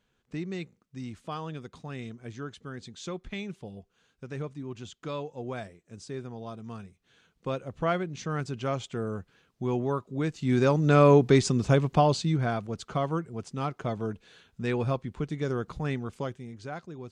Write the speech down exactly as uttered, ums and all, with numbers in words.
They make the filing of the claim, as you're experiencing, so painful that they hope that you will just go away and save them a lot of money. But a private insurance adjuster will work with you. They'll know, based on the type of policy you have, what's covered and what's not covered. And they will help you put together a claim reflecting exactly what